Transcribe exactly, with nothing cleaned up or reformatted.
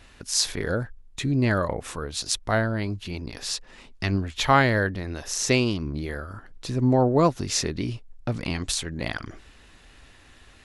sphere, too narrow for his aspiring genius, and retired in the same year to the more wealthy city of Amsterdam.